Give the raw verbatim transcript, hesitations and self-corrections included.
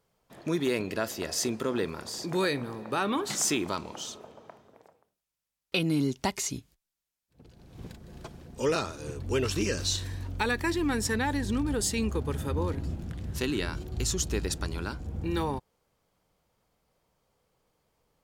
Muy bien, gracias, sin problemas. Bueno, ¿vamos? Sí, vamos. En el taxi. Hola, eh, buenos días. A la calle Manzanares número cinco, por favor. Celia, ¿es usted española? No.